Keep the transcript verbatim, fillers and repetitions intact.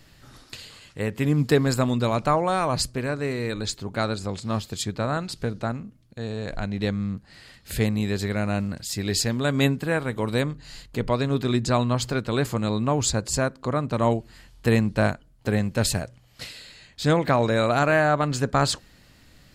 Eh, tenim temes damunt de la taula a l'espera de les trucades dels nostres ciutadans, per tant, eh, anirem fent i desgranant, si li sembla, mentre recordem que poden utilitzar el nostre telèfon, el nou set set quaranta-nou trenta trenta-set. Senyor alcalde, ara abans de pas,